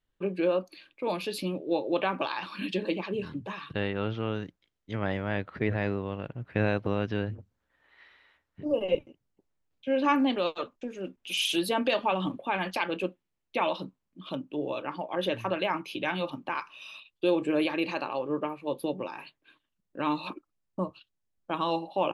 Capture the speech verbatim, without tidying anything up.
我就觉得这种事情我我干不来，我就觉得压力很大。对，有的时候一买一卖亏太多了，亏太多了就对，就是它那个就是时间变化的很快，然后价格就掉了很很多，然后而且它的量体量又很大，所以我觉得压力太大了，我就当时说我做不来，然后，然后后来。